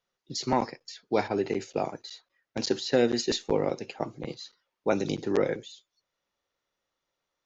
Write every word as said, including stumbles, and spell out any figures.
Its markets were holiday flights and some services for other companies when the need arose.